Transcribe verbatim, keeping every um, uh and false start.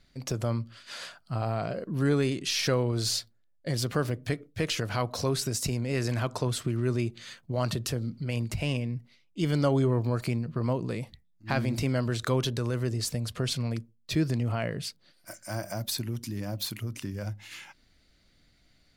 into them uh, really shows, is a perfect pic- picture of how close this team is and how close we really wanted to maintain, even though we were working remotely, mm-hmm. having team members go to deliver these things personally to the new hires. Uh, absolutely, absolutely, yeah.